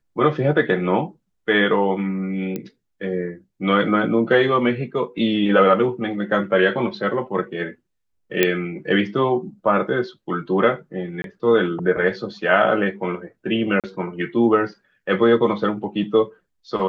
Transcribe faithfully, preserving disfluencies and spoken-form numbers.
Bueno, fíjate que no, pero mm, eh, no, he- no he- nunca he ido a México y la verdad me, gust- me- me encantaría conocerlo porque eh, he visto parte de su cultura en esto del- de redes sociales, con los streamers, con los youtubers. He podido conocer un poquito